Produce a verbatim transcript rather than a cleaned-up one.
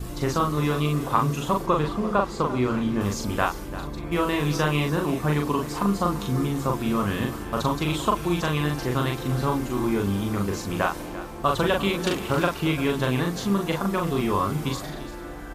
재선 의원인 광주 서구갑의 송갑석 의원을 임명했습니다. 정책위원회 의장에는 오팔육 그룹 삼선 김민석 의원을, 정책위 수석부의장에는 재선의 김성주 의원이 임명됐습니다. 전략기획, 전략기획위원장에는 친문계 한병도 의원,